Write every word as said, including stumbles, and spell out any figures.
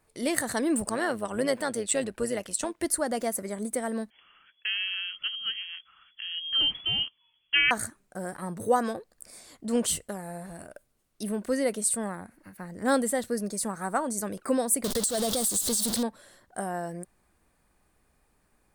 les Chachamim vont quand même avoir l'honnêteté intellectuelle de poser la question. Petsu Adaka, ça veut dire littéralement euh, un broiement. Donc, euh, ils vont poser la question, à, enfin, l'un des sages pose une question à Rava en disant mais comment on sait que Petsu Adaka c'est spécifiquement euh,